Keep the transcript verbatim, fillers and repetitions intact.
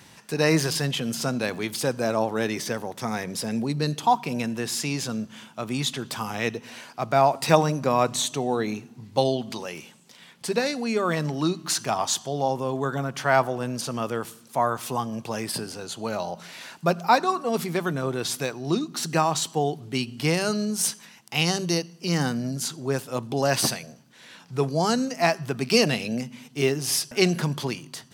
Today's Ascension Sunday. We've said that already several times, and we've been talking in this season of Eastertide about telling God's story boldly. Today we are in Luke's Gospel, although we're going to travel in some other far-flung places as well. But I don't know if you've ever noticed that Luke's Gospel begins and it ends with a blessing. The one at the beginning is incomplete.